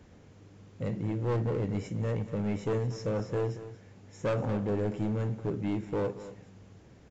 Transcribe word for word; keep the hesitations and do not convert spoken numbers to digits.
and even the additional information sources, some of the documents could be forged.